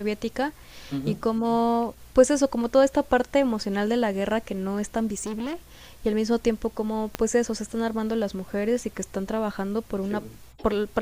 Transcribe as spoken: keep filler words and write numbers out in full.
Soviética, uh-huh. y como, pues eso, como toda esta parte emocional de la guerra que no es tan visible, y al mismo tiempo como, pues eso, se están armando las mujeres y que están trabajando por una, sí. por, por